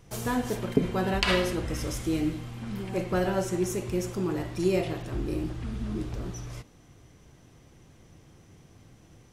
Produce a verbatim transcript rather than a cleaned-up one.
Porque el cuadrado es lo que sostiene. El cuadrado se dice que es como la tierra también. Entonces,